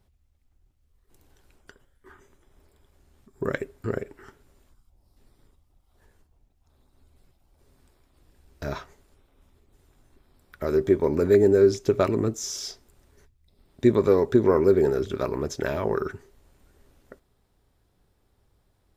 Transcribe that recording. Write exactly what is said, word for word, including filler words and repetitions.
Right, right. Uh, are there people living in those developments? People though people are living in those developments now, or